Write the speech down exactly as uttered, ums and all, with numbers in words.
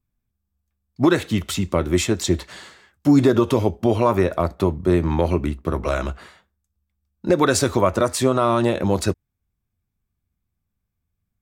Bude chtít případ vyšetřit, půjde do toho po hlavě a to by mohl být problém. Nebude se chovat racionálně, emoce